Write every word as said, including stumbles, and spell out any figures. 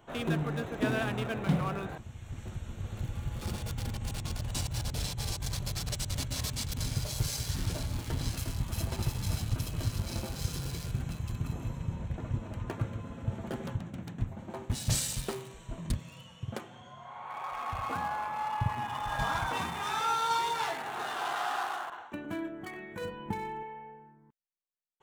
team that put this together, and even McDonald's.